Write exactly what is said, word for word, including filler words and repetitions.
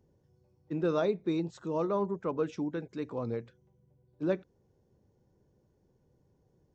In the right pane, scroll down to Troubleshoot and click on it. Select